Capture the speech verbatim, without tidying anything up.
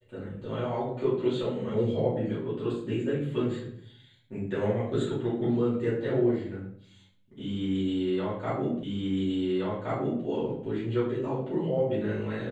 né? Então é algo que eu trouxe, é um, é um hobby meu que eu trouxe desde a infância. Então é uma coisa que eu procuro manter até hoje, né? E eu acabo, e eu acabo, pô, hoje em dia eu pedalo por hobby, né? Não é